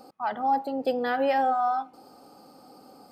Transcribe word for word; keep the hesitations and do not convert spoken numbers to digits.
ขอโทษจริงๆนะพี่เอิร์ก